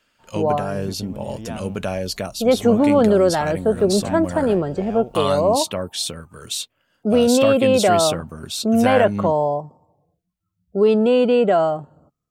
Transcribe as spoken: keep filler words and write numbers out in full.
Obadiah's involved, and Obadiah's got some smoking guns hiding around somewhere on Stark servers, uh, Stark Industries servers. Miracle. Then, we needed a